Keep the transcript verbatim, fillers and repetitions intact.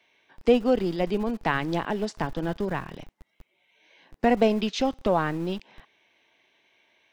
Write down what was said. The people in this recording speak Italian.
dei gorilla di montagna allo stato naturale. Per ben diciotto anni